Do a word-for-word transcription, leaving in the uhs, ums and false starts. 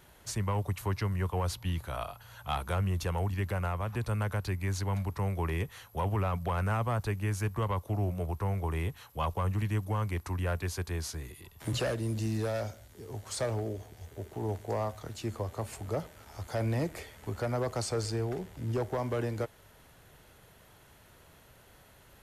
Simbawo ku kifo ky'omumyuka wa sipiika agambye nti amawulire gano abadde tannagategeezebwa mu butongole wabula bw'anaaba ategeezeddwa abakulu mu butongole wakwanjulira eggwanga ettu lyateeseteese. Nkyalindirira okusalawo okukulu okw'akakiiko akafuga aka N E C bwe kanaba kasazeewo nja kwambala enga